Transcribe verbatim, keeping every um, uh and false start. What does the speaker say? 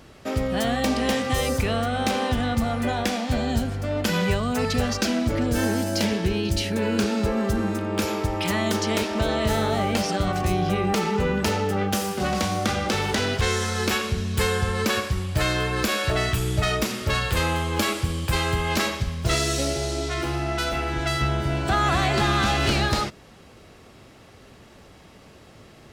And I thank God I'm alive. You're just too good to be true. Can't take my eyes off of you.